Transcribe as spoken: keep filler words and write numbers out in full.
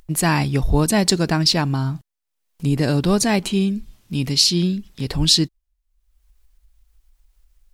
现在有活在这个当下吗？你的耳朵在听，你的心也同时